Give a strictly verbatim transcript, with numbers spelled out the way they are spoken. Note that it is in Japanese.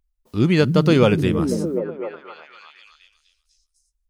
海だったと言われています。